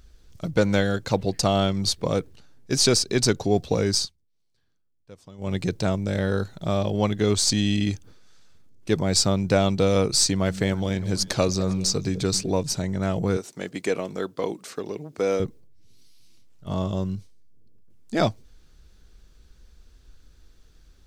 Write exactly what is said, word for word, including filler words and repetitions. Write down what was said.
I've been there a couple times, but it's just it's a cool place. Definitely want to get down there. I uh, want to go see, get my son down to see my family and his cousins that he just loves hanging out with. Maybe get on their boat for a little bit. Um, yeah.